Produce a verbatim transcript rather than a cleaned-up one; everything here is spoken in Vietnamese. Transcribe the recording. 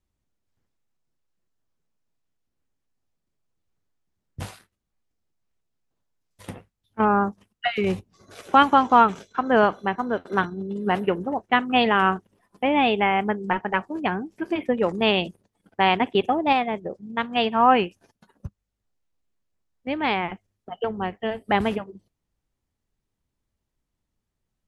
Ờ, thì khoan khoan khoan, không được, bạn không được lạm lạm dụng tới một trăm ngay là cái này là mình bạn phải đọc hướng dẫn trước khi sử dụng nè, và nó chỉ tối đa là được năm ngày thôi. Nếu mà bạn dùng mà bạn mà dùng